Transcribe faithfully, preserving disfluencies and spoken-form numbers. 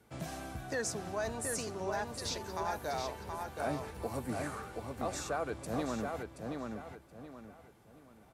There's one There's seat one left to Chicago. Chicago. I love you. I love you. I'll shout it to anyone. Shout it to anyone.